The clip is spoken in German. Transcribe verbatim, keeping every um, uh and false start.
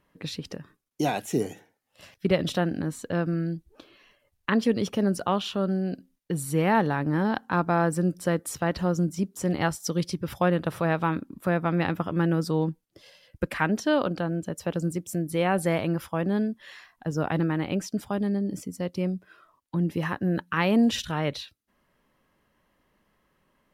Geschichte. Ja, erzähl. Wie der entstanden ist. Ähm, Antje und ich kennen uns auch schon sehr lange, aber sind seit zweitausendsiebzehn erst so richtig befreundet. Vorher waren, vorher waren wir einfach immer nur so Bekannte und dann seit zweitausendsiebzehn sehr, sehr enge Freundinnen. Also eine meiner engsten Freundinnen ist sie seitdem. Und wir hatten einen Streit.